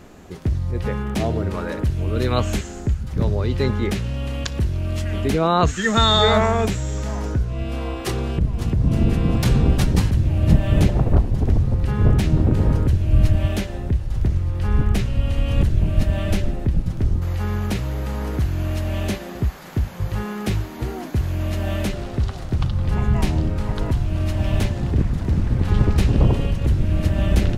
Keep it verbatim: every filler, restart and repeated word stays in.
出て青森まで戻ります。今日もいい天気。行ってきます。行ってきます。